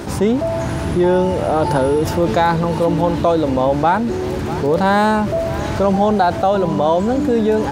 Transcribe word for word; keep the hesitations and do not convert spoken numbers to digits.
xí dương thử phơi ca không cơm hôn tôi làm mồm bán của tha cơm hôn đã tôi làm mồm nó cứ dương